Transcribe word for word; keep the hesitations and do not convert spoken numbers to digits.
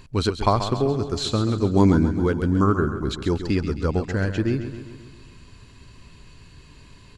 Was it possible that the son of the woman who had been murdered was guilty of the double tragedy?